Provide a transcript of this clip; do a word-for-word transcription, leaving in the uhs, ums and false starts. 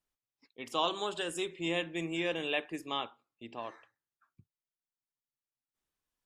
It's almost as if he had been here and left his mark, he thought.